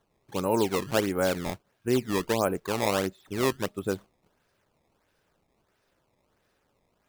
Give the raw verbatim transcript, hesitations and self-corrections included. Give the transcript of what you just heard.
kuna olukord häbiväärne riigi ja kohalike omavalitsuse jõudmatuses